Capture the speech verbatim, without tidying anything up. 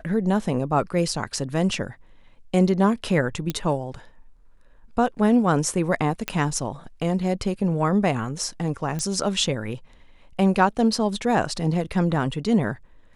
heard nothing about Greystock's adventure, and did not care to be told. But when once they were at the castle, and had taken warm baths and glasses of sherry, and got themselves dressed and had come down to dinner,